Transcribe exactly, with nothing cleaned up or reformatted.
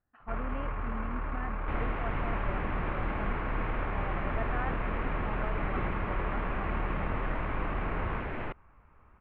हरूले इनिङ्समा धेरैपल्ट लगातार